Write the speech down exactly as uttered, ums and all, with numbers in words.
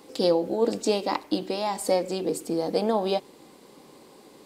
que Ogur llega y ve a Sergi vestida de novia,